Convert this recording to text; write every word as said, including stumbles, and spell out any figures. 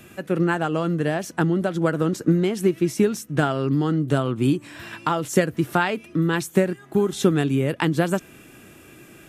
La tornada a Londres amb un dels guardons més difícils del món del vi, el Certified Master Cours Sommelier. Ens has de...